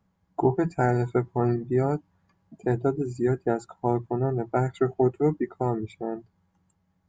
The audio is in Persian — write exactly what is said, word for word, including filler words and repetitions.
گوگل تعرفه پایین بیاد، تعداد زیادی از کارکنان بخش خودرو بیکار می‌شن.